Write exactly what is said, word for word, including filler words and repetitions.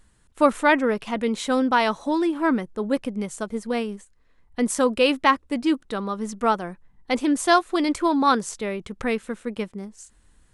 For Frederick had been shown by a holy hermit the wickedness of his ways, and so gave back the dukedom of his brother, and himself went into a monastery to pray for forgiveness.